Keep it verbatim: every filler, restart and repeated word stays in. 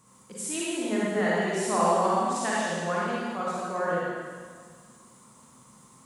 It seemed to him then that he saw a long procession winding across the garden.